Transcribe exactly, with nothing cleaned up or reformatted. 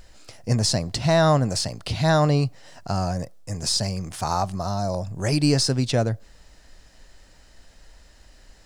in the same town, in the same county, uh, in the same five-mile radius of each other.